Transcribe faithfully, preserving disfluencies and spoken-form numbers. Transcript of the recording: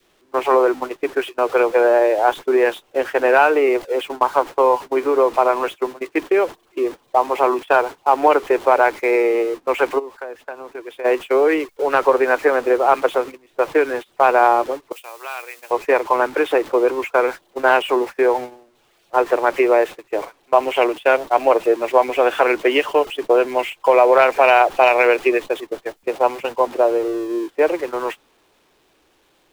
no solo del municipio, sino creo que de Asturias en general, y es un mazazo muy duro para nuestro municipio y vamos a luchar a muerte para que no se produzca este anuncio que se ha hecho hoy. Una coordinación entre ambas administraciones para, bueno, pues hablar y negociar con la empresa y poder buscar una solución alternativa a este cierre. Vamos a luchar a muerte, nos vamos a dejar el pellejo si podemos colaborar para, para revertir esta situación. Estamos en contra del cierre, que no nos